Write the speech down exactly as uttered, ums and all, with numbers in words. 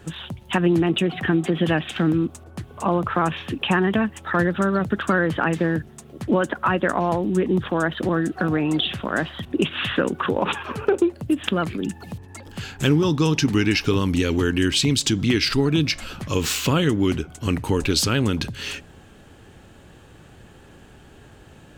having mentors come visit us from all across Canada. Part of our repertoire is either, well, it's either all written for us or arranged for us. It's so cool. It's lovely. And we'll go to British Columbia, where there seems to be a shortage of firewood on Cortes Island.